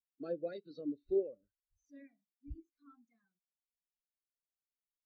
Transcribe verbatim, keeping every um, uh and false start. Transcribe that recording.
My wife is on the floor. Sir, please calm down.